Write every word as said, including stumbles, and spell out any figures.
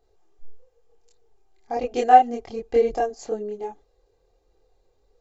оригинальный клип перетанцуй меня